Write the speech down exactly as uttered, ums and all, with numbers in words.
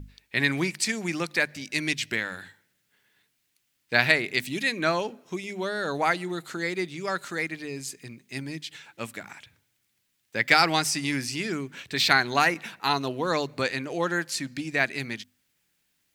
And in week two, we looked at the image bearer. That, hey, if you didn't know who you were or why you were created, you are created as an image of God. That God wants to use you to shine light on the world, but in order to be that image,